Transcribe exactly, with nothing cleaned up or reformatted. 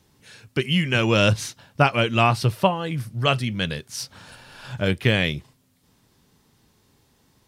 But you know Earth, that won't last for five ruddy minutes. Okay.